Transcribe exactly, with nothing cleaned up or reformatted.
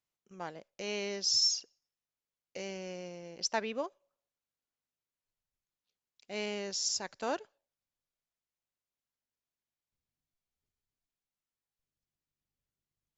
Vale. Es, eh, ¿está vivo? ¿Es actor?